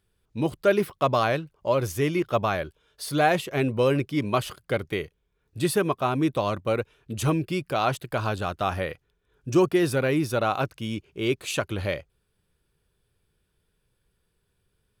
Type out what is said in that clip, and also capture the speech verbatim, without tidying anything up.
مختلف قبائل اور ذیلی قبائل سلیش اینڈ برن کی مشق کرتے، جسے مقامی طور پر جھم کی کاشت کہا جاتا ہے، جو کہ زرعی زراعت کی ایک شکل ہے۔